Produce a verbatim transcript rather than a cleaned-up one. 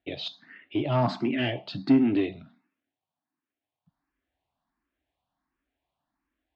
Yes, he asked me out to Din Din.